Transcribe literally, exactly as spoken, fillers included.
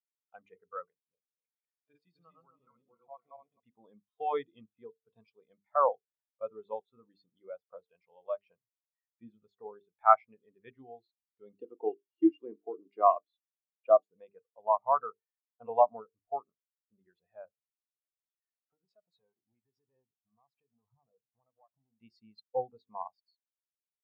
I'm Jacob Rogan. This season on Unreal, we're talking to people employed in fields potentially imperiled by the results of the recent U S presidential election. These are the stories of passionate individuals doing difficult, hugely important jobs, jobs that make it a lot harder and a lot more important in the years ahead. For this episode, we visited Masjid Muhammad, one of Washington, D C's oldest mosques.